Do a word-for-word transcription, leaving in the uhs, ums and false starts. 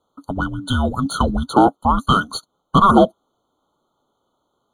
the way we do until we talk through things. BetterHelp.